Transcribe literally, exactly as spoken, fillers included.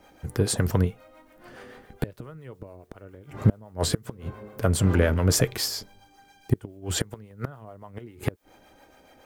etter symfoni. Beethoven jobbet parallelt med en annen symfoni, den som ble nummer seks. De to symfoniene har mange likheter.